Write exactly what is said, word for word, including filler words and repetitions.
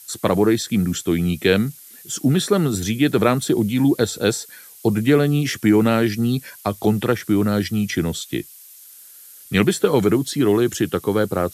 zpravodajským důstojníkem, s úmyslem zřídit v rámci oddílu S S oddělení špionážní a kontrašpionážní činnosti. Měl byste o vedoucí roli při takové práci